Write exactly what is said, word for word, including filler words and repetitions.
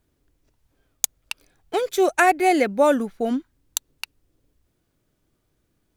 Ŋutsu aɖe le bɔlu ƒom.